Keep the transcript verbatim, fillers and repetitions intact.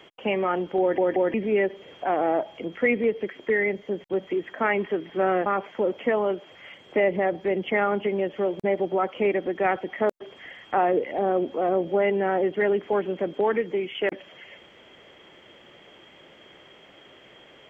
came on board or previous, uh, in previous experiences with these kinds of uh, off flotillas that have been challenging Israel's naval blockade of the Gaza coast. Uh, uh, uh, when uh, Israeli forces have boarded these ships,